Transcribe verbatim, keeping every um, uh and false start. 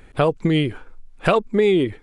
Help me! Help me!